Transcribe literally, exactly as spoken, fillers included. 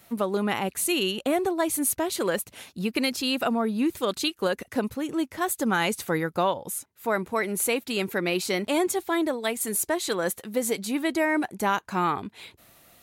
Voluma X C, and a licensed specialist, you can achieve a more youthful cheek look completely customized for your goals. For important safety information and to find a licensed specialist, visit Juvederm dot com.